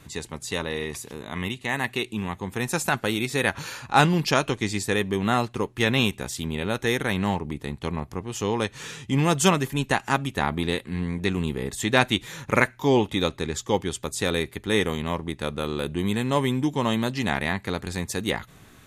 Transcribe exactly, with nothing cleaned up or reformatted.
spaziale americana, che in una conferenza stampa ieri sera ha annunciato che esisterebbe un altro pianeta simile alla Terra in orbita intorno al proprio Sole in una zona definita abitabile mh, dell'universo. I dati raccolti dal telescopio spaziale Keplero in orbita dal duemilanove inducono a immaginare anche la presenza di acqua